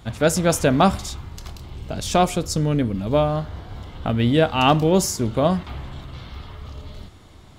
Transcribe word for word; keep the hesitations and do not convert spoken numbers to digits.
Ich weiß nicht, was der macht. Da ist Scharfschützenmuni, wunderbar. Haben wir hier Armbrust, super.